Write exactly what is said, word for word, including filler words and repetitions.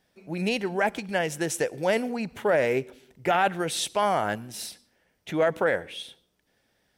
We need to recognize this, that when we pray, God responds to our prayers.